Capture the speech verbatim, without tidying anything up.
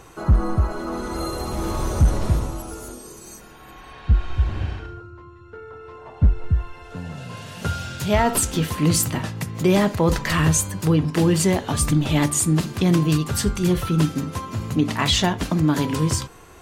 Herzgeflüster, der Podcast, wo Impulse aus dem Herzen ihren Weg zu dir finden. Mit Ascha und Marie-Louise.